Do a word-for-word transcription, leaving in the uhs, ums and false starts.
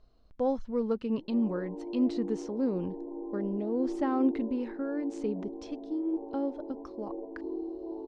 Both were looking inwards into the saloon, where no sound could be heard save the ticking of a clock.